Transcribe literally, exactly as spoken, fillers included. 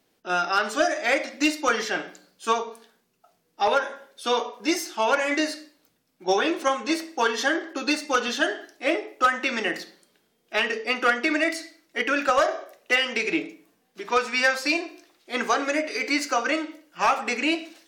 uh, answer at this position. So our so this hour end is going from this position to this position in twenty minutes, and in twenty minutes it will cover ten degree, because we have seen in one minute it is covering half degree,